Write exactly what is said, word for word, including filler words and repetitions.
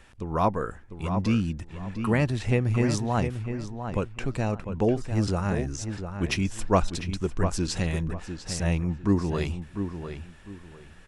The robber, the robber indeed, indeed, granted him his, granted life, him his life, but took out but both took his, out eyes, his eyes, which he thrust which into he the prince's hand, hand, saying brutally, saying brutally,